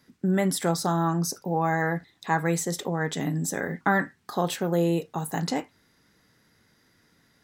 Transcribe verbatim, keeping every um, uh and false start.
minstrel songs or have racist origins or aren't culturally authentic.